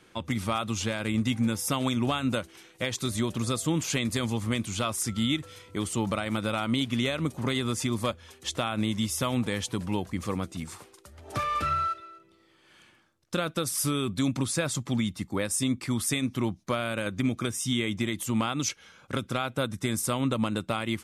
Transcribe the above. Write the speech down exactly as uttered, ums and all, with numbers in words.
O privado gera indignação em Luanda. Estes e outros assuntos em desenvolvimento já a seguir. Eu sou Brahim Madarami e Guilherme Correia da Silva está na edição deste bloco informativo. Trata-se de um processo político. É assim que o Centro para a Democracia e Direitos Humanos retrata a detenção da mandatária